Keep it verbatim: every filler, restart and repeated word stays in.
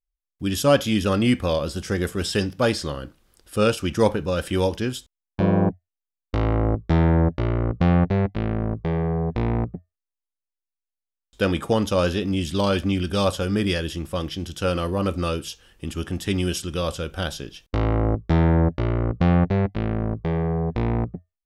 We decide to use our new part as the trigger for a synth bass line. First we drop it by a few octaves. Then we quantize it and use Live's new legato MIDI editing function to turn our run of notes into a continuous legato passage.